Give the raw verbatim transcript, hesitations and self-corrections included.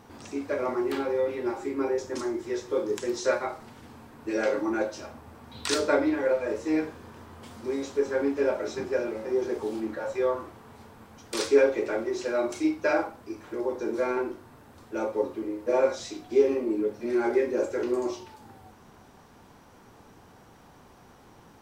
cita en la mañana de hoy en la firma de este manifiesto en defensa de la remolacha. Quiero también agradecer muy especialmente la presencia de los medios de comunicación social que también se dan cita y que luego tendrán la oportunidad, si quieren y lo tienen a bien, de hacernos